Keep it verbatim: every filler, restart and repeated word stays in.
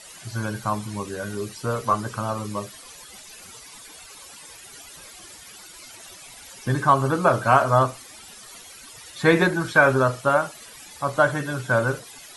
Bu sefer de kan bulmadı yani. Yoksa ben de kanardım bak. Seni kandırırlar. Rahat. Şey de demişlerdir hatta. Hatta şey demişlerdir.